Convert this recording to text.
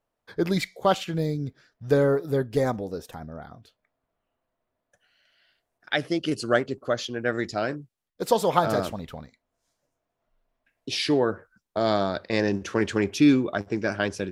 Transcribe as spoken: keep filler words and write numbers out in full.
at least questioning their their gamble this time around. I think it's right to question it every time. It's also hindsight's twenty twenty. Sure. Uh, and in twenty twenty-two, I think that hindsight